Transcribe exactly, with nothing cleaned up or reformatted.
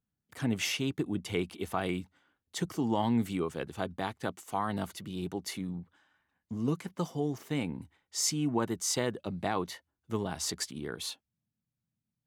kind of shape it would take if I took the long view of it, if I backed up far enough to be able to look at the whole thing, see what it said about the last sixty years.